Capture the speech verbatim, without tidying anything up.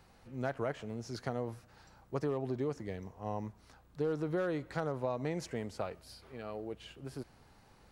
in that direction, and this is kind of what they were able to do with the game. Um, they're the very kind of uh, mainstream sites, you know, which this is